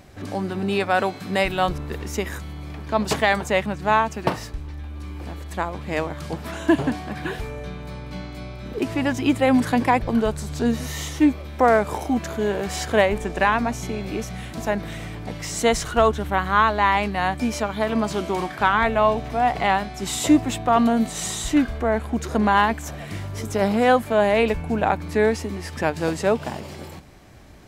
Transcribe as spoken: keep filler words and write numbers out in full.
Om de manier waarop Nederland zich kan beschermen tegen het water. Dus daar vertrouw ik heel erg op. Ik vind dat iedereen moet gaan kijken omdat het een super goed geschreven dramaserie is. Er zijn zes grote verhaallijnen die zo helemaal zo door elkaar lopen. En het is super spannend, super goed gemaakt. Er zitten heel veel hele coole acteurs in, dus ik zou sowieso kijken.